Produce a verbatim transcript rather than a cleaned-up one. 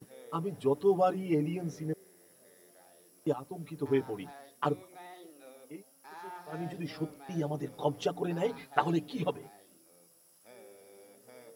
আমি যতবারই alien cinema আতঙ্কিত হয়ে পড়ি। আর এই প্রাণী যদি সত্যিই আমাদের কবজা করে নেয় তাহলে কি হবে?